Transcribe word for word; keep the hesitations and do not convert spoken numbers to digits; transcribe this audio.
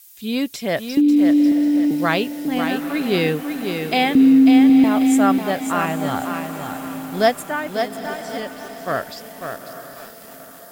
Few tips, few tips, right planner right for you, for you, and and out some that I love. I love. Let's dive Let's into tips first. First.